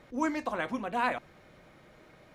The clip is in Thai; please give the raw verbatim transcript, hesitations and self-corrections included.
อุ้ยไม่ตอนแหลพูดมาได้เหรอ